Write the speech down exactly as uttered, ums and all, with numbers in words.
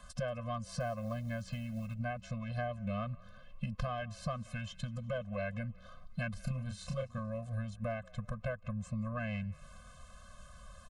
Instead of unsaddling as he would naturally have done, he tied Sunfish to the bed wagon and threw his slicker over his back to protect him from the rain.